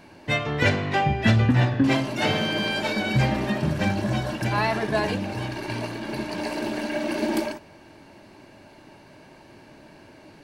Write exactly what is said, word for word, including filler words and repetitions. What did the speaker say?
Hi, everybody.